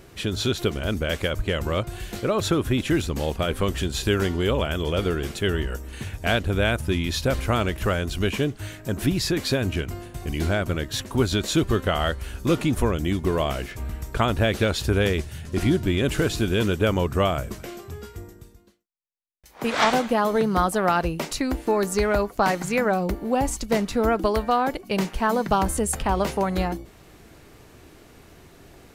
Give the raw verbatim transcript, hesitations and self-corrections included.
system and backup camera. It also features the multi-function steering wheel and leather interior. Add to that the Steptronic transmission and V six engine, and you have an exquisite supercar looking for a new garage. Contact us today if you'd be interested in a demo drive. The Auto Gallery Maserati, two four zero five zero West Ventura Boulevard in Calabasas, California.